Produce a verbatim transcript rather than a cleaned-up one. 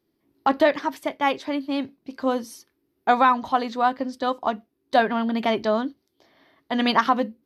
I don't have set dates or anything because around college work and stuff, I don't know when I'm going to get it done. And I mean, I have a